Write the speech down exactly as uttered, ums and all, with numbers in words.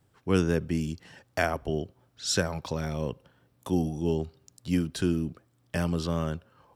whether that be Apple, SoundCloud, Google, YouTube, Amazon,